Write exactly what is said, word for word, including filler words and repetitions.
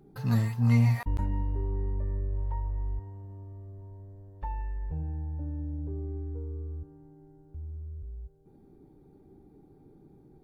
knighni.